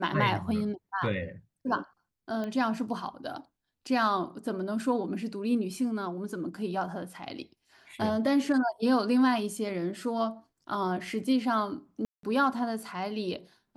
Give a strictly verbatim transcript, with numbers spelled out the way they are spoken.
买卖，婚姻买卖，对，是吧？嗯，这样是不好的。这样怎么能说我们是独立女性呢？我们怎么可以要她的彩礼？是，嗯，但是呢，也有另外一些人说，呃，实际上你不要她的彩礼，